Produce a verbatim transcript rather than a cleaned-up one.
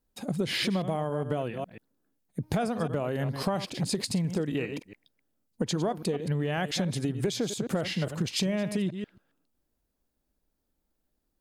of the Shimabara Rebellion, a peasant rebellion crushed in sixteen thirty-eight, which erupted in reaction to the vicious suppression of Christianity